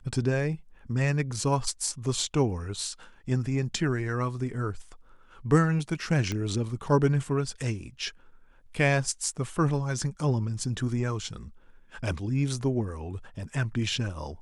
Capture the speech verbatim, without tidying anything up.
Today, man exhausts the stores in the interior of the earth, burns the treasures of the Carboniferous age, casts the fertilizing elements into the ocean, and leaves the world an empty shell.